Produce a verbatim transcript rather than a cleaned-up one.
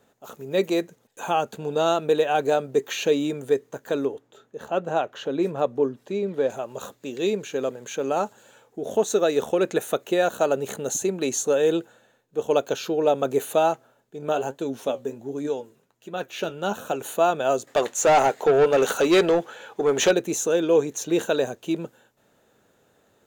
אך מנגד, התמונה מלאה גם בקשיים ותקלות. אחד הכשלים הבולטים והמחפירים של הממשלה הוא חוסר היכולת לפקח על הנכנסים לישראל בכל הקשור למגפה בנמל התעופה בן גוריון. כמעט שנה חלפה מאז פרצה הקורונה לחיינו, וממשלת ישראל לא הצליחה להקים